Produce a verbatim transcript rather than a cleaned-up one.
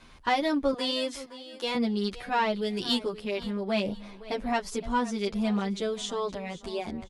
I don't believe Ganymede cried when the eagle carried him away, and perhaps deposited him on Jove's shoulder at the end.